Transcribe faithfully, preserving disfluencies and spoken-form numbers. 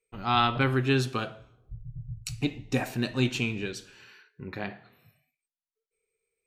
uh, beverages, but it definitely changes. Okay.